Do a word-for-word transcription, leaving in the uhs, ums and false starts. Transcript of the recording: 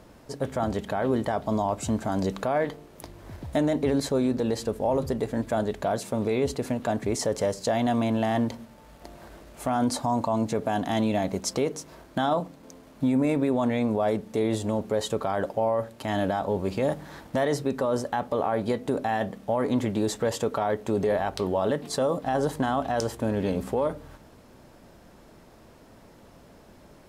a transit card. We'll tap on the option transit card, and then it will show you the list of all of the different transit cards from various different countries such as China mainland, France, Hong Kong, Japan and United States. Now you may be wondering why there is no Presto card or Canada over here. That is because Apple are yet to add or introduce Presto card to their Apple Wallet. So as of now, as of twenty twenty-four,